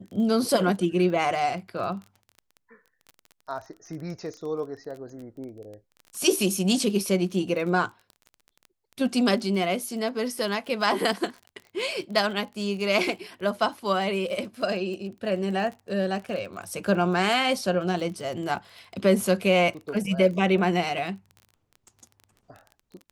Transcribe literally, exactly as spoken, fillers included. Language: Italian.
Non sono tigri vere, ecco. Ah, si, si dice solo che sia così di tigre? Sì, sì, si dice che sia di tigre, ma tu ti immagineresti una persona che va da una tigre, lo fa fuori e poi prende la, eh, la crema? Secondo me è solo una leggenda e penso che Tutto così può debba essere. rimanere. Tu-